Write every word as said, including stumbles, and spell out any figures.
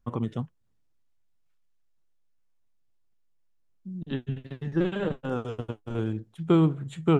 En combien de temps? Je disais, euh, tu peux, tu peux